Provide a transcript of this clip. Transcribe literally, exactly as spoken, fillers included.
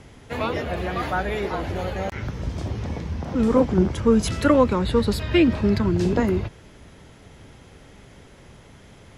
여러분, 저희 집 들어가기 아쉬워서 스페인 광장 왔는데